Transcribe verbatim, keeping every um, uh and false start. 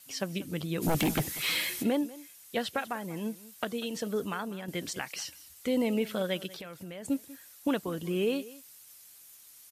så vild med lige at uddybe. Men jeg spørger bare en anden, og det er en, som ved meget mere om den slags. Det er nemlig Frederikke Kjerulf Madsen. Hun er både læge,